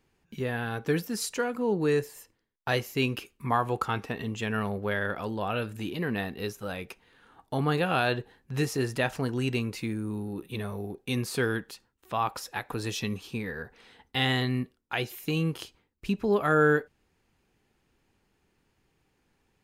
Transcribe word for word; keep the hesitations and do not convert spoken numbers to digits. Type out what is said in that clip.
Yeah, there's this struggle with, I think, Marvel content in general, where a lot of the internet is like, oh my god, this is definitely leading to, you know, insert Fox acquisition here. And I think people are